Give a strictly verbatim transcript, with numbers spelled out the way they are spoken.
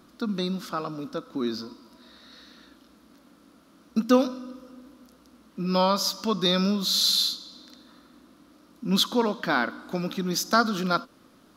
também não fala muita coisa. Então, nós podemos nos colocar como que no estado de natureza